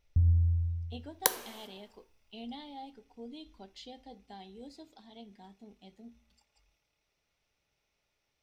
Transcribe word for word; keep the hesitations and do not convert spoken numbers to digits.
އިގޮތަށް އައި ރެއަކު އޭނާއާއި ކުލީ ކޮޓްރިއަކަށް ދާން ޔޫސުފް އަހަރެން ގާތުން އެދުން